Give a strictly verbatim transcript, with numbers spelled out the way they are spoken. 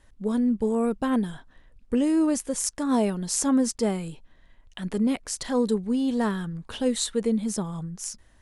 One bore a banner, blue as the sky on a summer's day, and the next held a wee lamb close within his arms.